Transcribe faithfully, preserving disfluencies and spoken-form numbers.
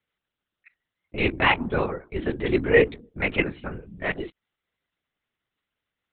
A backdoor is a deliberate mechanism that is